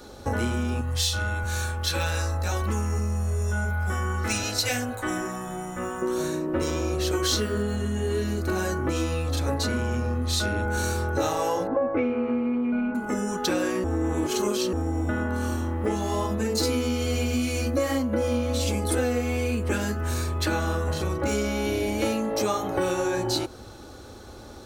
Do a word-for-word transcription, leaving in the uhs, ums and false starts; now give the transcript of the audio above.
淋湿沉掉奴仆里艰苦，你受试探，你尝尽是劳病无真无说是我们纪念你寻罪人，长寿定庄和